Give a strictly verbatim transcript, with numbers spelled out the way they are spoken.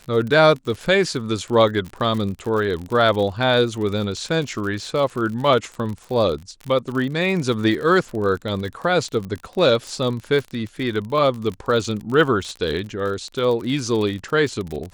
No doubt the face of this rugged promontory of gravel has within a century suffered much from floods, but the remains of the earthwork on the crest of the cliff some fifty feet above the present river stage are still easily traceable